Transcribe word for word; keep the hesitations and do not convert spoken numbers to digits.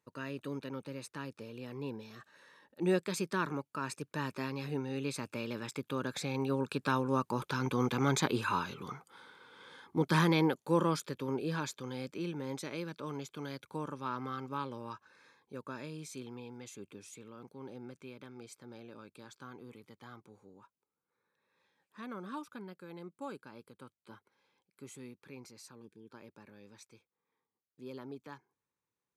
joka ei tuntenut edes taiteilijan nimeä, nyökkäsi tarmokkaasti päätään ja hymyili säteilevästi tuodakseen julkitaulua kohtaan tuntemansa ihailun. Mutta hänen korostetun ihastuneet ilmeensä eivät onnistuneet korvaamaan valoa, joka ei silmiimme syty silloin, kun emme tiedä, mistä meille oikeastaan yritetään puhua. Hän on hauskan näköinen poika, eikö totta? Kysyi prinsessa lopulta epäröivästi. Vielä mitä?